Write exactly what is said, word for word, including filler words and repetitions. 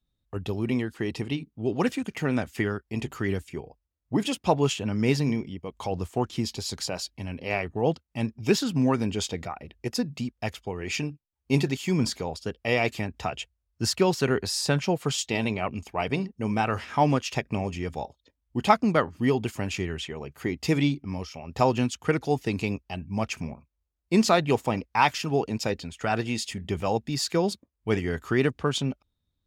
or diluting your creativity? Well, what if you could turn that fear into creative fuel? We've just published an amazing new ebook called The Four Keys to Success in an A I World. And this is more than just a guide. It's a deep exploration into the human skills that A I can't touch, the skills that are essential for standing out and thriving, no matter how much technology evolves. We're talking about real differentiators here, like creativity, emotional intelligence, critical thinking, and much more. Inside, you'll find actionable insights and strategies to develop these skills, whether you're a creative person,